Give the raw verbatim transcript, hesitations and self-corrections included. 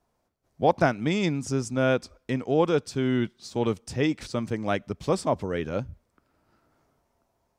What that means is that in order to sort of take something like the plus operator,